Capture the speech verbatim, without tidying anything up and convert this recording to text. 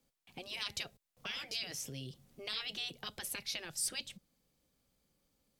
and you have to arduously navigate up a section of switch